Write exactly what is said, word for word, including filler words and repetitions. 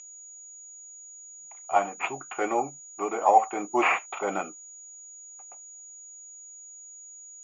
Eine Zugtrennung würde auch den Bus trennen.